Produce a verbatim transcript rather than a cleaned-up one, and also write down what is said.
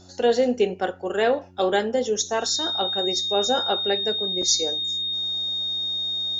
es presentin per correu hauran d'ajustar-se al que disposa el plec de condicions.